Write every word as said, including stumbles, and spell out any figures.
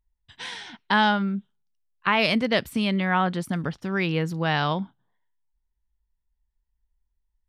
um, I ended up seeing neurologist number three as well.